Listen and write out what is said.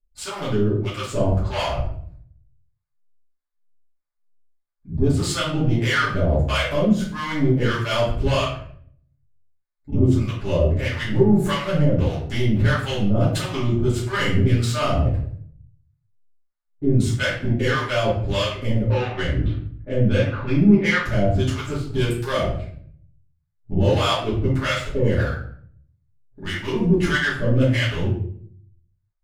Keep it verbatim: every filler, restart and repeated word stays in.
cylinder with a soft cloth. Disassemble the air valve by unscrewing the air valve plug. Loosen the plug and remove from the handle, being careful not to lose the spring inside. Inspect the air valve plug and O-rings, and then clean the air passage with a stiff brush. Blow out with compressed air. Remove the trigger from the handle